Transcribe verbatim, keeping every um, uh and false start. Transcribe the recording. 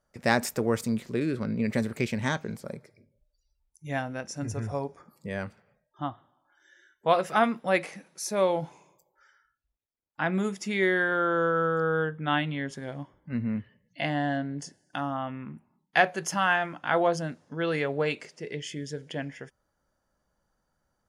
that's the worst thing you lose when, you know, gentrification happens. Like, yeah, that sense mm-hmm. of hope. Yeah. Huh. Well, if I'm like, so I moved here nine years ago, mm-hmm. and um, at the time I wasn't really awake to issues of gentrification.